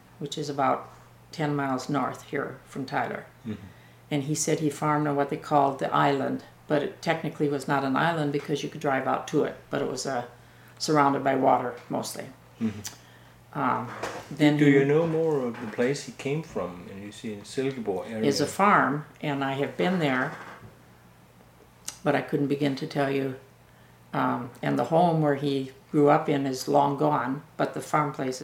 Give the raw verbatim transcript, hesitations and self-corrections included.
which is about ten miles north here from Tyler. Mm-hmm. And he said he farmed on what they called the island, but it technically was not an island because you could drive out to it, but it was uh, surrounded by water mostly. Mm-hmm. Um, then Do he, you know more of the place he came from? And you see in Silkeborg area? It's a farm, and I have been there, but I couldn't begin to tell you. Um, and the home where he grew up in is long gone, but the farm place